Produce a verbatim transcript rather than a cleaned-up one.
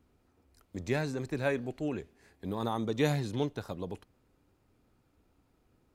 متجهز لمثل هاي البطولة، انه انا عم بجهز منتخب لبطولة